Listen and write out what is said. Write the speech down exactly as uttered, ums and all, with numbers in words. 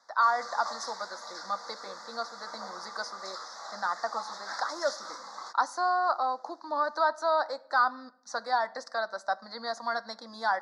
Art आपल्यासोबत असते, मग ते पेंटिंग असू दे, ते म्युझिक असू दे, ते नाटक असू दे, काही असू दे. असं खूप महत्त्वाचं एक काम सगळे आर्टिस्ट करत असतात. म्हणजे मी असं म्हणत नाही की मी आर्ट